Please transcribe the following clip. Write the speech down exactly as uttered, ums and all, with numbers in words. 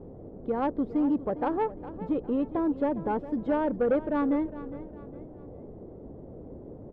क्या तुसें गी पता हा जे एह् ढांचा दस ज्हार ब'रे पराना ऐ?